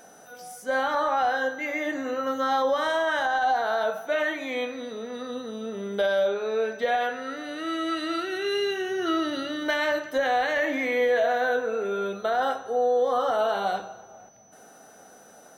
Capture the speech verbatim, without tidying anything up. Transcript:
عن الغوى فإن الجنة هي المأوى.